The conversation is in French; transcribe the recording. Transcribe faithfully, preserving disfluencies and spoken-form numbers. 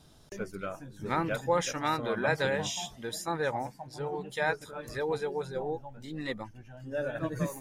vingt-trois chemin de Ladrèche de Saint-Véran, zéro quatre, zéro zéro zéro Digne-les-Bains